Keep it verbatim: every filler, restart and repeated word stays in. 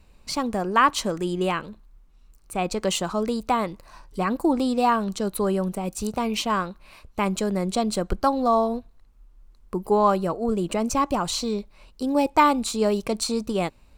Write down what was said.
上的拉扯力量。在这个时候立蛋，两股力量就作用在鸡蛋上，蛋就能站着不动咯。不过有物理专家表示，因为蛋只有一个支点，